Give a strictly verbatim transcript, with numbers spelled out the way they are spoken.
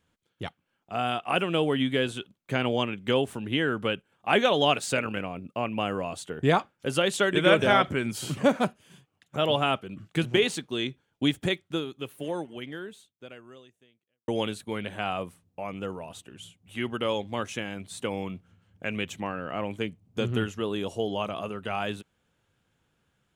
Yeah. Uh, I don't know where you guys kind of wanted to go from here, but I got a lot of centermen on on my roster. Yeah. As I started to yeah, go that down, happens. That'll happen. Because basically, we've picked the, the four wingers that I really think everyone is going to have on their rosters. Huberdeau, Marchand, Stone, and Mitch Marner. I don't think that mm-hmm. there's really a whole lot of other guys.